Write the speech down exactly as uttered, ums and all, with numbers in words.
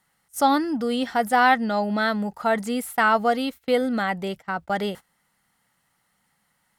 सन् दुई हजार नौमा मुखर्जी सावरी फिल्ममा देखा परे।